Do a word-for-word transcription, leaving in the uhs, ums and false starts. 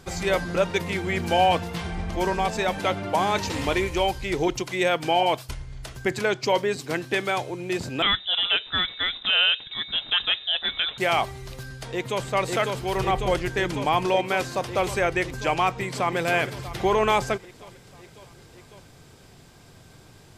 वृद्ध की हुई मौत। कोरोना से अब तक पांच मरीजों की हो चुकी है मौत। पिछले चौबीस घंटे में उन्नीस क्या एक सौ सड़सठ कोरोना पॉजिटिव मामलों में सत्तर से अधिक जमाती शामिल हैं। कोरोना